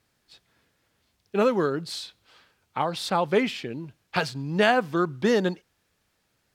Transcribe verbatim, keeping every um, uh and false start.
In other words, our salvation has never been an